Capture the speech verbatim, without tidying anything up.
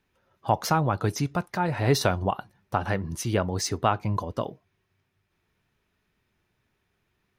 學生話佢知畢街係喺上環，但係唔知有冇小巴經嗰度